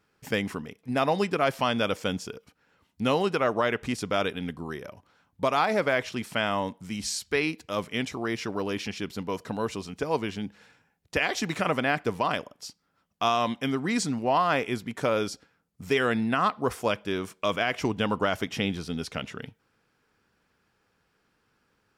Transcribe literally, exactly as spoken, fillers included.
thing for me. Not only did I find that offensive, not only did I write a piece about it in Negrio, but I have actually found the spate of interracial relationships in both commercials and television to actually be kind of an act of violence. Um, and the reason why is because they're not reflective of actual demographic changes in this country.